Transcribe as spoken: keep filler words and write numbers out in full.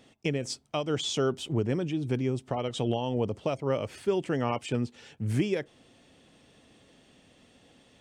in its other S E R Ps with images, videos, products, along with a plethora of filtering options via